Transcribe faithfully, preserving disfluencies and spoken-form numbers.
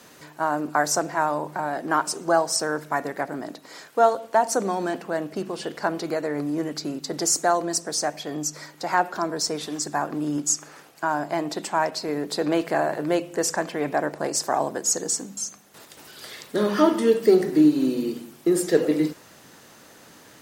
um, are somehow uh, not well served by their government. Well, that's a moment when people should come together in unity to dispel misperceptions, to have conversations about needs, uh, and to try to, to make, a, make this country a better place for all of its citizens. Now, how do you think the instability